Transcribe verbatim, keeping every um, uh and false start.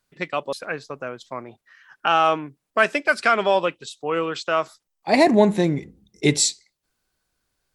pick up. I just thought that was funny. Um, but I think that's kind of all like the spoiler stuff. I had one thing. It's